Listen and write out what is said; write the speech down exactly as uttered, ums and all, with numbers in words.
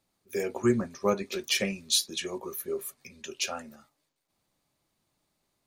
The agreement radically changed the geography of Indochina.